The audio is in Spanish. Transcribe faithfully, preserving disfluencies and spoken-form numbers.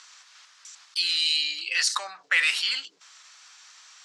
y es con perejil,